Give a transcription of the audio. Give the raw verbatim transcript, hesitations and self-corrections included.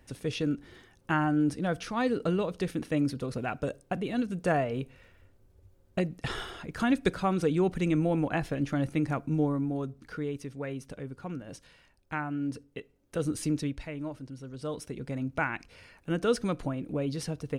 sufficient. And, you know, I've tried a lot of different things with dogs like that. But at the end of the day, it, it kind of becomes like you're putting in more and more effort and trying to think out more and more creative ways to overcome this. And it doesn't seem to be paying off in terms of the results that you're getting back. And there does come a point where you just have to think,